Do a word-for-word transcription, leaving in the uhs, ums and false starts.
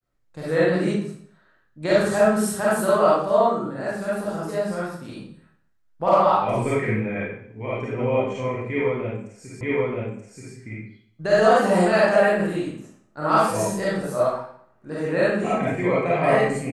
كانت ريال مدريد جابت خمس خمس دوري ابطال من ألف وتسعمية وستة وخمسين ألف وتسعمية وستين ورا بعض. قصدك ان الوقت اللي هو اتشهرت فيه ولا اللي تأسست فيه؟ ده ده وقت الهيمنه بتاع ريال مدريد. انا ما اعرفش اه. تأسيست امتى صراحه، لكن ريال اه، مدريد كان في وقتها اسمه